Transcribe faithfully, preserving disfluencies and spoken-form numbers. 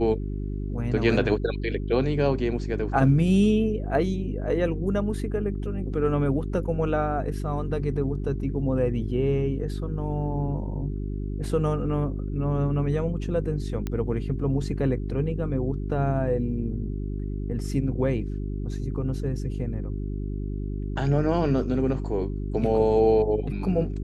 ¿Tú Buena, qué onda? ¿Te buena. gusta la música electrónica o qué música te A gusta? mí hay, hay alguna música electrónica, pero no me gusta como la, esa onda que te gusta a ti como de D J. Eso no, eso no, no, no, no me llama mucho la atención. Pero por ejemplo, música electrónica me gusta el, el synthwave. No sé si conoces ese género. Ah, no, no, no, no lo conozco. Es, co- Como... es como, mm,